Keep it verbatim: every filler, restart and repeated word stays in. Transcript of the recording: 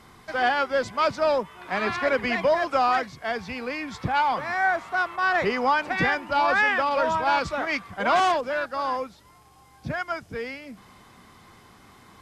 To have this muzzle, and it's going to be Bulldogs as he leaves town. There's the money. He won ten thousand dollars last week. And oh, there goes Timothy